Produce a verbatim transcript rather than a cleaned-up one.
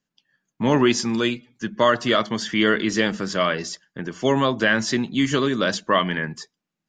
More recently, the party atmosphere is emphasized, and the formal dancing usually less prominent.